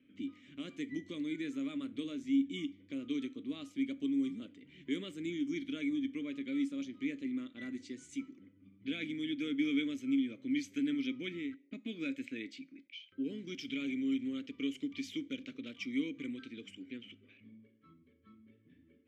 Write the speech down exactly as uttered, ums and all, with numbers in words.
A tek bukvalno ide za vama, dolazi i kada dođe kod vas vi ga ponovo imate. Veoma zanimljiv glitch, dragi ljudi, probajte ga vi sa vašim prijateljima, radit će sigurno. Dragi moji ljudi, ovo je bilo veoma zanimljivo, ako mislite ne može bolje, pa pogledajte sljedeći glitch. U ovom glitchu, dragi moji ljudi, morate prvo skupiti super, tako da ću i ovo premotati dok skupljam super.